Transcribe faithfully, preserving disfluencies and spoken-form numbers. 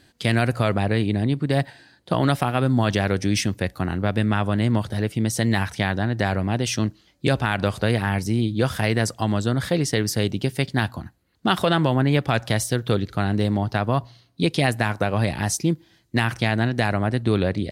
کنار کاربرای ایرانی بوده تا اونا فقط به ماجراجوییشون فکر کنن و به موانع مختلفی مثل نقد کردن درآمدشون یا پرداخت‌های ارزی یا خرید از آمازون و خیلی سرویس‌های دیگه فکر نکنن. من خودم به عنوان یه پادکستر و تولید کننده محتوا یکی از دغدغه‌های اصلیم نقد کردن درآمد دلاریه